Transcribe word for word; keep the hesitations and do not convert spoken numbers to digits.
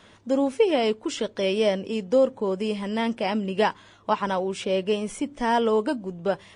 duruufihii ay ku shaqeeyeen iyo doorkoodii hanaanka amniga waxaana uu sheegay in si taa looga gudbo